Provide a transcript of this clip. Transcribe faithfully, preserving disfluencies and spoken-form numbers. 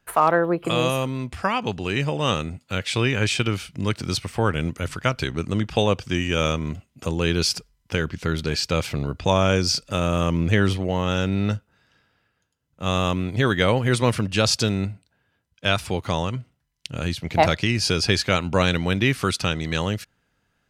fodder we can um, use? Probably. Hold on. Actually, I should have looked at this before and I forgot to, but let me pull up the um, the latest Therapy Thursday stuff and replies. Um, here's one. Um, here we go. Here's one from Justin F, we'll call him. Uh, he's from Kentucky. Okay. He says, hey, Scott and Brian and Wendy, first time emailing.